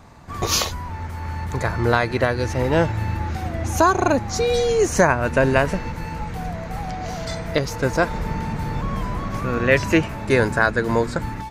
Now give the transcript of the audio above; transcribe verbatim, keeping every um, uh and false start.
घाम लागिरहेको छैन, साह्रै चिसो हावा चलिरहेछ, यस्तो छ। लेट्स सी के हुन्छ आजको मौसम।